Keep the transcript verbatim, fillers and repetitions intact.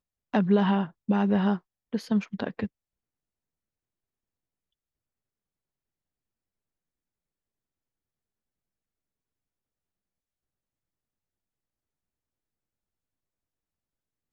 قبلها بعدها، لسه مش متأكد.